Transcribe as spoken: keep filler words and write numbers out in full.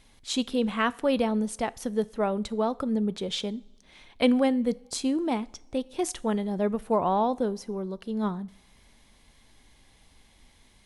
She came halfway down the steps of the throne to welcome the magician, and when the two met, they kissed one another before all those who were looking on.